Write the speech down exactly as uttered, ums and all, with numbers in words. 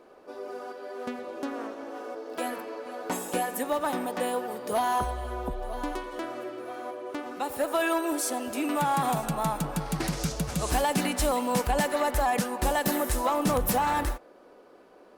Tu vas pas me mettre où toi. Ba fais volume shandi mama. Okala gili chomo, okala gawataru, okala gamutu wa unotan.